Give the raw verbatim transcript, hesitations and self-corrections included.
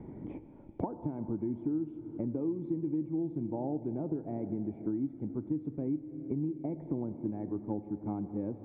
Part-time producers and those individuals involved in other ag industries can participate in the Excellence in Agriculture contest